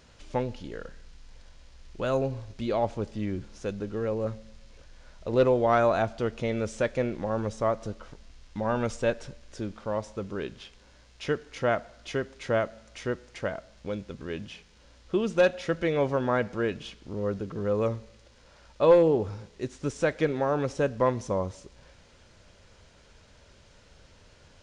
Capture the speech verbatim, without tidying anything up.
funkier. "Well, be off with you," said the gorilla. A little while after came the second marmoset to, cr marmoset to cross the bridge. Trip, trap, trip, trap, trip, trap, went the bridge. "Who's that tripping over my bridge?" roared the gorilla. "Oh, it's the second marmoset Bumsauce.